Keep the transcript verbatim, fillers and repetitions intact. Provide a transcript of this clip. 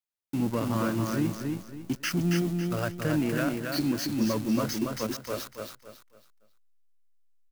mu bahanzi icumi bahatanira Primus Guma Guma Superstar.